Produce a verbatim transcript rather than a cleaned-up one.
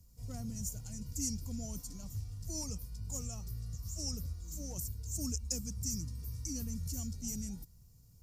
Prime Minister and team come out in a full color, full force, full everything in the campaigning.